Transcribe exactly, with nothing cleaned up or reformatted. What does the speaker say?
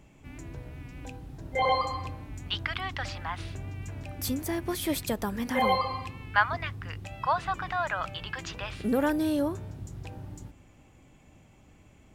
リクルートします。人材募集しちゃダメだろう。まもなく高速道路入り口です。乗らねえよ。